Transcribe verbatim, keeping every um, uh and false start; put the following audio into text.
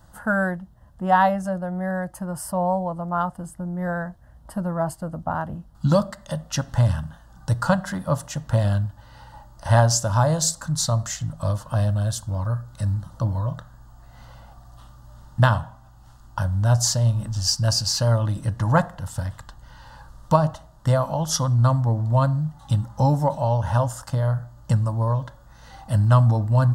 I've heard the eyes are the mirror to the soul, while the mouth is the mirror to the rest of the body. Look at Japan. The country of Japan has the highest consumption of ionized water in the world. Now, I'm not saying it is necessarily a direct effect, but they are also number one in overall health care in the world and number one